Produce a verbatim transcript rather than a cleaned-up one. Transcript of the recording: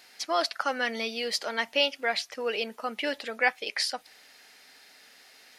It is most commonly used on a paintbrush tool in computer graphics software.